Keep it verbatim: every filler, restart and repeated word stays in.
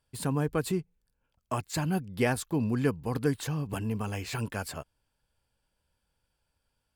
समयपछि अचानक ग्यासको मूल्य बढ्दैछ भन्ने मलाई शङ्का छ।